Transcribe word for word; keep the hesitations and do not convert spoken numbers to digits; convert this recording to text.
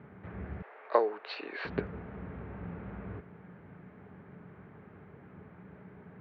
аутист.